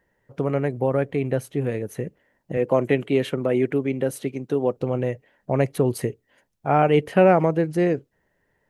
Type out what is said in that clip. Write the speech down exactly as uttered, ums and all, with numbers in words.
বর্তমানে অনেক বড় একটা ইন্ডাস্ট্রি হয়ে গেছে। কন্টেন্ট ক্রিয়েশন বা ইউটিউব ইন্ডাস্ট্রি কিন্তু বর্তমানে অনেক চলছে। আর এছাড়া আমাদের যে